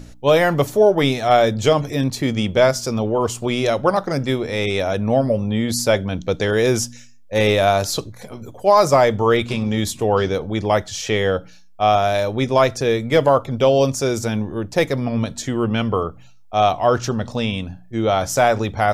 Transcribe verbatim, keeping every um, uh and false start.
Well, Aaron, before we uh, jump into the best and the worst, we, uh, we're not going to do a, a normal news segment, but there is a uh, quasi-breaking news story that we'd like to share. Uh, we'd like to give our condolences and take a moment to remember uh, Archer McLean, who uh, sadly passed